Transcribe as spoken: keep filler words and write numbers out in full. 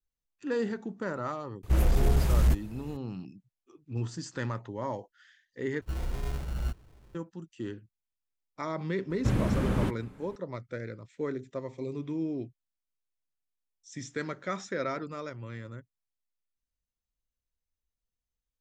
ele é irrecuperável, sabe? Num, no sistema atual, é irrecuperável por quê? A me- mês passado eu estava lendo outra matéria na Folha que estava falando do sistema carcerário na Alemanha, né?